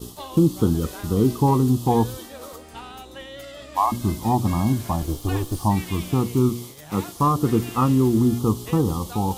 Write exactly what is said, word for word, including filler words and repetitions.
Kingston yesterday, calling for marches organised by the Toronto Council of Churches as part of its annual week of prayer for